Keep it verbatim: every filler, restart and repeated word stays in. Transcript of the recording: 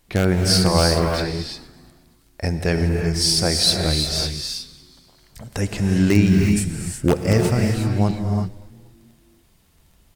Go inside and they're in a safe space. They can leave whatever you want